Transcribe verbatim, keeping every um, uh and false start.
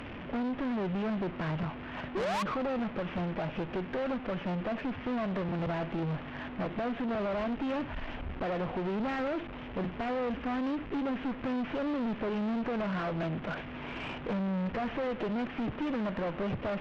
cuánto le dio de paro. Lo mejor de los porcentajes, que todos los porcentajes sean remunerativos. La cláusula de garantía para los jubilados, el pago del FONIS y la suspensión del diferimiento de los aumentos. En caso de que no existiera una propuesta